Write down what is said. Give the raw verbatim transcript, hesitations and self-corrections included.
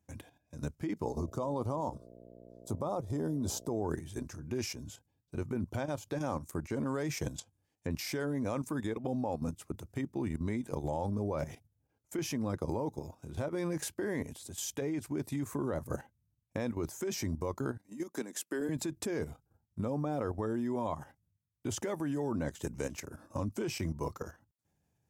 and the people who call it home. It's about hearing the stories and traditions that have been passed down for generations and sharing unforgettable moments with the people you meet along the way. Fishing like a local is having an experience that stays with you forever. And with Fishing Booker, you can experience it too, no matter where you are. Discover your next adventure on Fishing Booker.